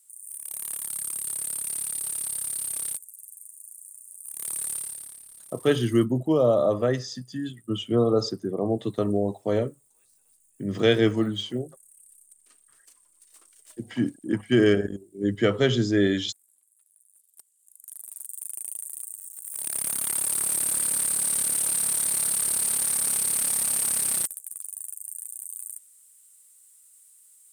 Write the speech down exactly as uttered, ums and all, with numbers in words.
Après, j'ai joué beaucoup à, à Vice City, je me souviens, là, c'était vraiment totalement incroyable. Une vraie révolution. Et puis, et puis, euh, et puis après, je les ai, je-